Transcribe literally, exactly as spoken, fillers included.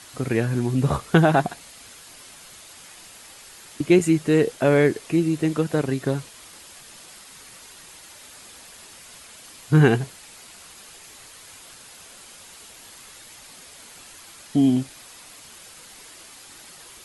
corridas del mundo. ¿Y qué hiciste? A ver, ¿qué hiciste en Costa Rica? Mm.